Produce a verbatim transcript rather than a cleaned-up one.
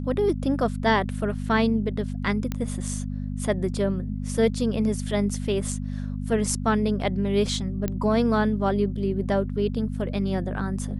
"What do you think of that for a fine bit of antithesis?" said the German, searching in his friend's face for responding admiration, but going on volubly without waiting for any other answer.